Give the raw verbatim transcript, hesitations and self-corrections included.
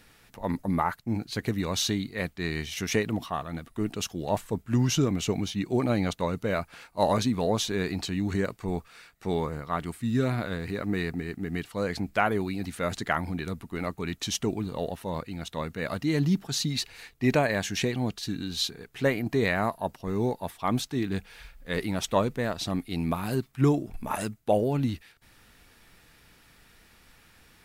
om, om magten, så kan vi også se, at øh, Socialdemokraterne er begyndt at skrue op for blusset, om man så må sige, under Inger Støjberg, og også i vores øh, interview her på, på Radio fire, øh, her med, med, med Mette Frederiksen, der er det jo en af de første gange, hun netop begynder at gå lidt til stålet over for Inger Støjberg. Og det er lige præcis det, der er Socialdemokratiets plan, det er at prøve at fremstille øh, Inger Støjberg som en meget blå, meget borgerlig